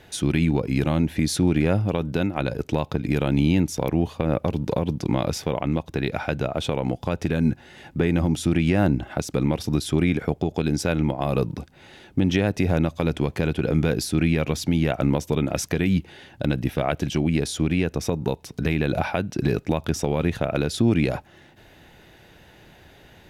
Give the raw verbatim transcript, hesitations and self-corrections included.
سوري وإيران في سوريا ردا على إطلاق الإيرانيين صاروخ أرض أرض ما أسفر عن مقتل أحد عشر مقاتلا بينهم سوريان حسب المرصد السوري لحقوق الإنسان المعارض. من جهتها نقلت وكالة الأنباء السورية الرسمية عن مصدر عسكري أن الدفاعات الجوية السورية تصدت ليلة الأحد لإطلاق صواريخ على سوريا